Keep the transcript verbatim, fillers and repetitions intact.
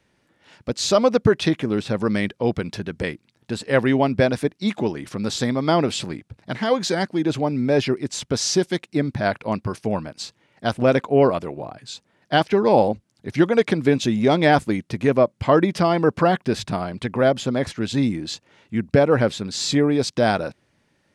But some of the particulars have remained open to debate. Does everyone benefit equally from the same amount of sleep? And how exactly does one measure its specific impact on performance, athletic or otherwise? After all, if you're going to convince a young athlete to give up party time or practice time to grab some extra Z's, you'd better have some serious data.